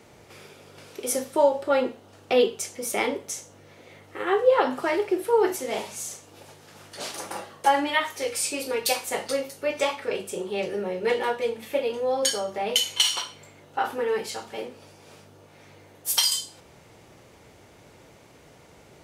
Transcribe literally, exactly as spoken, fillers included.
It's a four point eight percent. Um, yeah, I'm quite looking forward to this. I'm going to have to excuse my get-up. We're, we're decorating here at the moment. I've been filling walls all day, apart from when I went shopping.